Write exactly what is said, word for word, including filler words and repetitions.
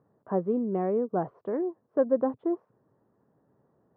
"Cousin Mary Leicester?" said the Duchess.